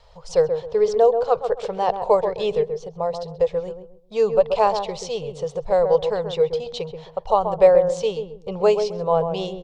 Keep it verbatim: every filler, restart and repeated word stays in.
Oh, sir, there is no comfort from that quarter either, said Marston bitterly. You but cast your seeds, as the parable terms your teaching, upon the barren sea, in wasting them on me,